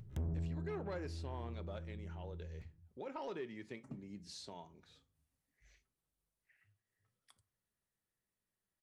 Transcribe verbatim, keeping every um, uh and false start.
If you were going to write a song about any holiday, what holiday do you think needs songs?